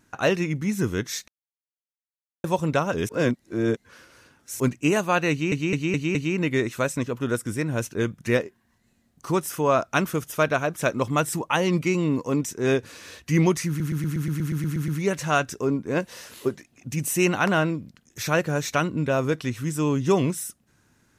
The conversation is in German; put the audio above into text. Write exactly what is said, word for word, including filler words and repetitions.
alte Ibišević Wochen da ist. Und er war derjenige, ich weiß nicht, ob du das gesehen hast, der kurz vor Anpfiff zweiter Halbzeit noch mal zu allen ging und äh, die motiviert hat und, äh, und die zehn anderen Schalker standen da wirklich wie so Jungs